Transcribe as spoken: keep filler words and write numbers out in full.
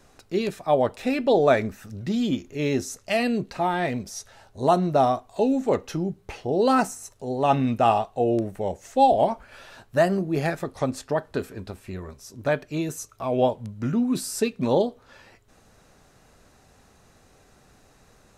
If our cable length d is n times lambda over two plus lambda over four, then we have a constructive interference. That is, our blue signal